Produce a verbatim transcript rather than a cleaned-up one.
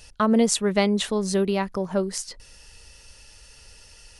Ominous, revengeful, zodiacal host.